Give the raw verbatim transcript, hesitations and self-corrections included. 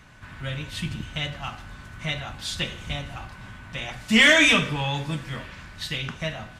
Ready? Sweetie, head up. Head up. Stay. Head up. Back. There you go. Good girl. Stay. Head up.